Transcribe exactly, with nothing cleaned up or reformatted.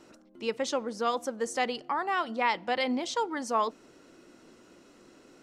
The official results of the study aren't out yet, but initial results